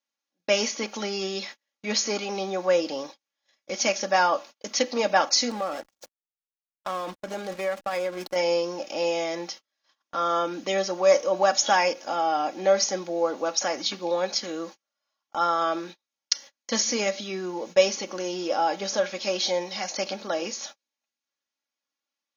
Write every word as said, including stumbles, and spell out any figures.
basically you're sitting and you're waiting. It takes about, it took me about two months um, for them to verify everything. And um, there's a, web, a website, uh, nursing board website that you go on to um, to see if you basically, uh, your certification has taken place.